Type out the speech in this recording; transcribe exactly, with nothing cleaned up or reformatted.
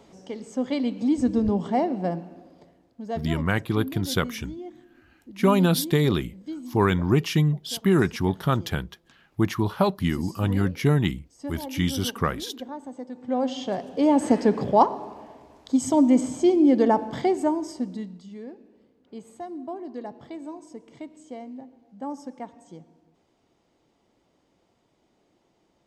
The Immaculate Conception. Join us daily for enriching spiritual content, which will help you on your journey with Jesus Christ. Grâce à cette cloche et à cette croix, qui sont des signes de la présence de Dieu et symboles de la présence chrétienne dans ce quartier.